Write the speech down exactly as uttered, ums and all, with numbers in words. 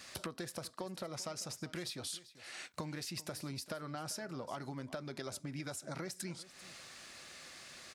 protestas contra las alzas de precios. Congresistas lo instaron a hacerlo, argumentando que las medidas restringidas